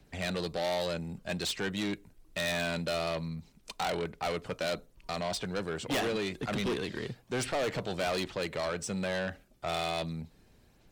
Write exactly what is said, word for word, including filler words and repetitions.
handle the ball and, and distribute, and um, I would I would put that on Austin Rivers. Or yeah, really, I completely mean, agree. There's probably a couple value play guards in there. Um,